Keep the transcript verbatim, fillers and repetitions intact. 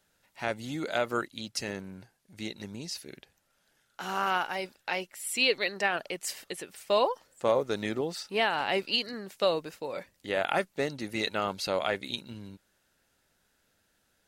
Have you ever eaten Vietnamese food? Ah, uh, I I see it written down. It's is it pho? Pho, the noodles? Yeah, I've eaten pho before. Yeah, I've been to Vietnam, so I've eaten